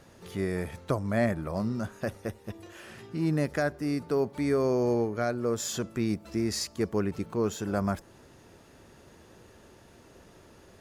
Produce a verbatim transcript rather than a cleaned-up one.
Και το μέλλον είναι κάτι το οποίο ο Γάλλος ποιητής και πολιτικός Λαμαρτίν